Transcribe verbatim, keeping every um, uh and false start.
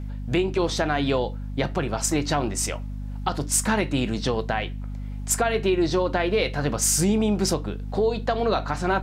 勉強した内容やっぱり忘れちゃうんですよ。あと疲れている状態疲れている状態で例えば睡眠不足こういったものが重なって